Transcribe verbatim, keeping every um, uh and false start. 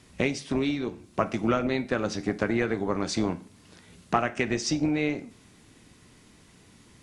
He instruido particularmente a la Secretaría de Gobernación para que designe